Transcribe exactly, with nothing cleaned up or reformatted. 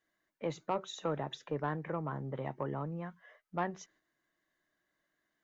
Els pocs sòrabs que van romandre a Polònia van ser